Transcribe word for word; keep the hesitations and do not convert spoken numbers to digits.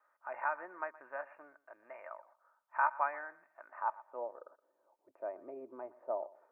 I have in my possession a nail, half iron and half silver, which I made myself.